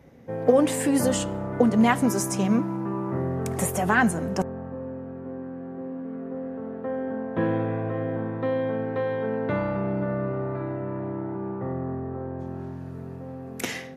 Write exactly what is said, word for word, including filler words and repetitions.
und physisch und im Nervensystem. Das ist der Wahnsinn. Das